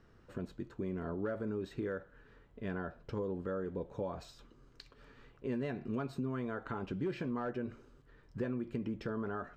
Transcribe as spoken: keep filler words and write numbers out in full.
difference between our revenues here and our total variable costs. And then once knowing our contribution margin, then we can determine our